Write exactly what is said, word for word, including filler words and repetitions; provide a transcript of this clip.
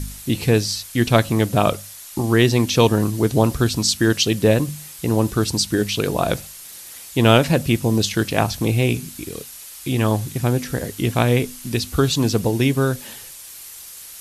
because you're talking about raising children with one person spiritually dead and one person spiritually alive. You know, I've had people in this church ask me, hey, you know, if I'm a tra- if I this person is a believer,